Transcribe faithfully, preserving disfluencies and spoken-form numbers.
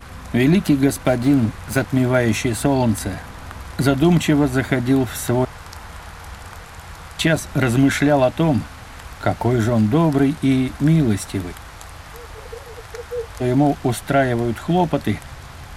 Великий господин, затмевающий солнце, задумчиво заходил в свой час, размышлял о том, какой же он добрый и милостивый, что ему устраивают хлопоты,